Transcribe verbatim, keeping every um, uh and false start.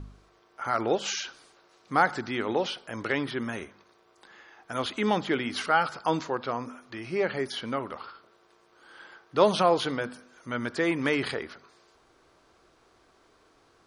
haar los, maak de dieren los en breng ze mee. En als iemand jullie iets vraagt, antwoord dan, de Heer heeft ze nodig. Dan zal ze met, me meteen meegeven.